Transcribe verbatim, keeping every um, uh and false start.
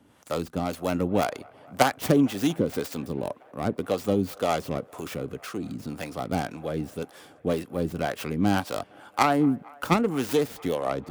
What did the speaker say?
Those guys went away. That changes ecosystems a lot, right? Because those guys like push over trees and things like that in ways that ways ways that actually matter. I kind of resist your idea